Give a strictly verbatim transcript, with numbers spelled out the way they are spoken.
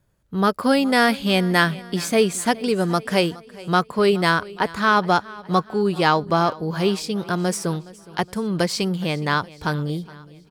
ꯃꯈꯣꯏꯅ ꯍꯦꯟꯅ ꯏꯁꯩ ꯁꯛꯂꯤꯕꯃꯈꯩ, ꯃꯈꯣꯏꯅ ꯑꯊꯥꯕ ꯃꯀꯨ ꯌꯥꯎꯕ ꯎꯍꯩꯁꯤꯡ ꯑꯃꯁꯨꯡ ꯑꯊꯨꯝꯕꯁꯤꯡ ꯍꯦꯟꯅ ꯐꯪꯏ꯫